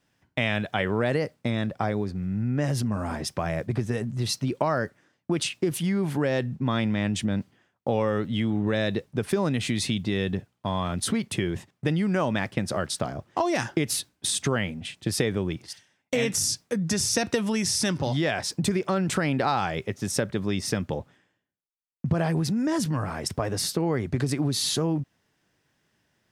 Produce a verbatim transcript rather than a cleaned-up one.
And I read it and I was mesmerized by it because the, just the art, which if you've read Mind Management or you read the fill-in issues he did on Sweet Tooth, then you know Matt Kint's art style. Oh, yeah. It's strange, to say the least. And it's deceptively simple. Yes. To the untrained eye, it's deceptively simple. But I was mesmerized by the story because it was so